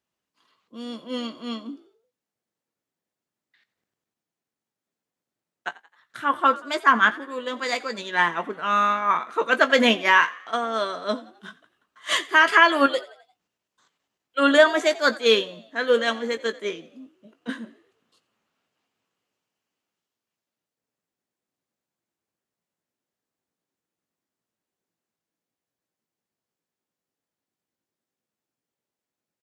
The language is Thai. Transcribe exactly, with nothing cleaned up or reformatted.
อืมๆๆ อ เขา เขาไม่สามารถพูดรู้เรื่องไปได้กว่านี้แล้วคุณอ้อ เขาก็จะเป็นอย่างเงี้ย เออ ถ้า ถ้ารู้ ร รู้เรื่องไม่ใช่ตัวจริง ถ้ารู้เรื่องไม่ใช่ตัวจริง